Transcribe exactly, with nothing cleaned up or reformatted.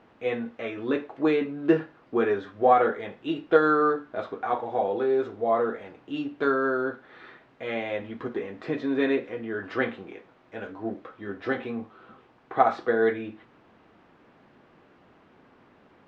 in a liquid, what is water and ether. That's what alcohol is, water and ether. And you put the intentions in it and you're drinking it in a group. You're drinking prosperity.